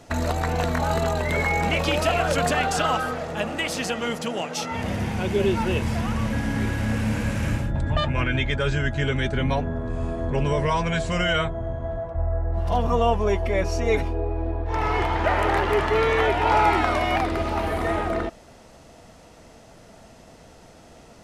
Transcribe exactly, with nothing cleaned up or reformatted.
Nicky Terpstra takes off, and this is a move to watch. How good is this? Man, Nicky, dat is uw kilometer, man. Ronde van Vlaanderen is voor u, hè? Ongelooflijk, uh, zeer.